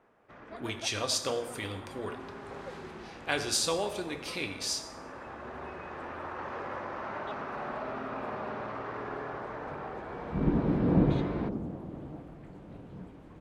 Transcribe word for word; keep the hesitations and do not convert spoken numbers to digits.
We just don't feel important. As is so often the case,